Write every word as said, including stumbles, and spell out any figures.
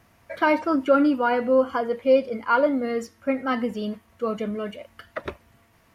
The work titled "Johnny Viable" has appeared in Alan Moore's print magazine, "Dodgem Logic".